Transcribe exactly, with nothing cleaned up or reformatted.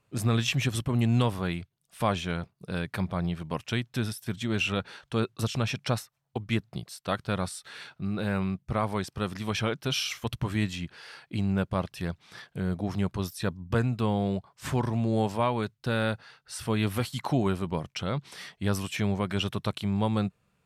znaleźliśmy się w zupełnie nowej fazie kampanii wyborczej. Ty stwierdziłeś, że to zaczyna się czas obietnic, tak? Teraz Prawo i Sprawiedliwość, ale też w odpowiedzi inne partie, głównie opozycja, będą formułowały te swoje wehikuły wyborcze. Ja zwróciłem uwagę, że to taki moment